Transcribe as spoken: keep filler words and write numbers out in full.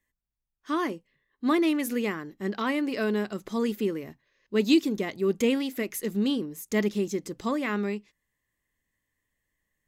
Hi, my name is Leanne, and I am the owner of Polyphilia, where you can get your daily fix of memes dedicated to polyamory,